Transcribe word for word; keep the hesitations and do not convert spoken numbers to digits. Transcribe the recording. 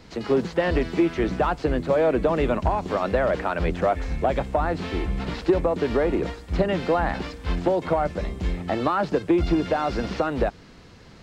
Includes standard features Datsun and Toyota don't even offer on their economy trucks, like a five-speed, steel-belted radials, tinted glass, full carpeting, and Mazda B two thousand Sundown.